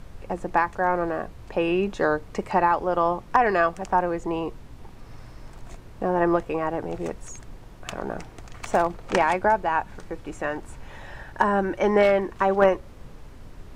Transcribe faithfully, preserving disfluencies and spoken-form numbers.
as a background on a page, or to cut out little, I don't know, I thought it was neat. Now that I'm looking at it, maybe it's, I don't know. So yeah, I grabbed that for fifty cents. Um, and then I went